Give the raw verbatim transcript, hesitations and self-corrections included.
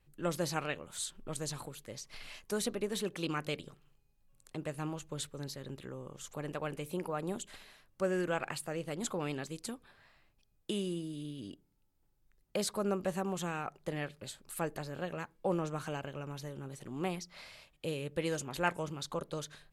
los desarreglos, los desajustes. Todo ese periodo es el climaterio. Empezamos, pues pueden ser entre los cuarenta a cuarenta y cinco años, puede durar hasta diez años, como bien has dicho, y es cuando empezamos a tener pues, faltas de regla, o nos baja la regla más de una vez en un mes, eh, periodos más largos, más cortos,